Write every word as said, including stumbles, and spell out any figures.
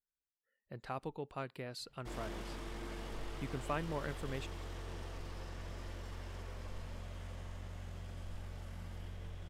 and topical podcasts on Fridays. You can find more information